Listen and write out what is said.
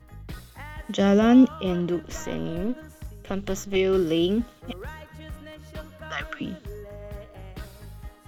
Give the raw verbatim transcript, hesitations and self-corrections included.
Jalan Endut Senin, Compassvale Lane, and Library.